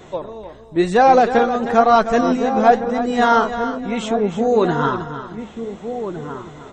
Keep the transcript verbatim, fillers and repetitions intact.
بزالة المنكرات اللي بهالدنيا يشوفونها